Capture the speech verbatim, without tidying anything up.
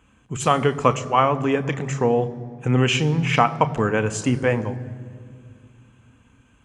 Usanga clutched wildly at the control, and the machine shot upward at a steep angle.